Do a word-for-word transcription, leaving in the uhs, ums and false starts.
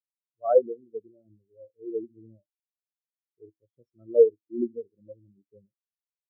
வாயிலிருந்து பார்த்தீங்கன்னா, நம்ம வயிறு வலிக்குதுன்னா, ஒரு ஃப்ரெஷ்ஷா நல்லா ஒரு கூலிங்கா இருக்கிற மாரி நம்மளுக்கு தோணும்.